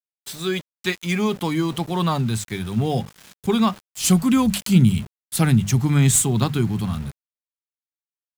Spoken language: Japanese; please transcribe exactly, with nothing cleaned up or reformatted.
続いているというところなんですけれども、これが食糧危機にさらに直面しそうだということなんです。